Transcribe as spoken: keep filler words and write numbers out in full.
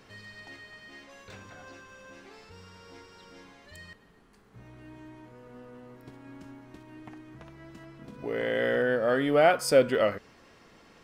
Where are you at, Cedric? Oh.